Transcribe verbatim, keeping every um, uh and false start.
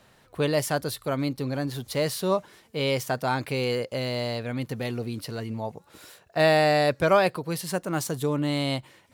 Quella è stato sicuramente un grande successo e è stato anche eh, veramente bello vincerla di nuovo. Eh, però ecco, questa è stata una stagione